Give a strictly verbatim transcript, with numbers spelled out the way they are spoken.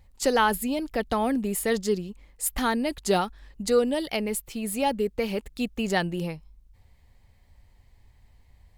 Chalazion ਕਟਾਉਣ ਦੀ surgery ਸਥਾਨਕ ਜਾਂ general anaesthesia ਦੇ ਤਹਿਤ ਕੀਤੀ ਜਾਂਦੀ ਹੈ।